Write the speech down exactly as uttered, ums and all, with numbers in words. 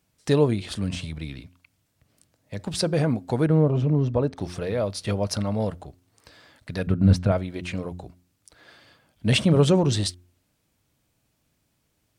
stylových slunečních brýlí. Jakub se během covidu rozhodnul zbalit kufry a odstěhovat se na Mallorcu, kde dodnes tráví většinu roku. V dnešním rozhovoru zjistí,